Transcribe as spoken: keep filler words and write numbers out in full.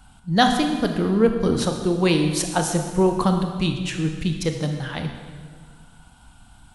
Nothing but the ripples of the waves as they broke on the beach repeated the night.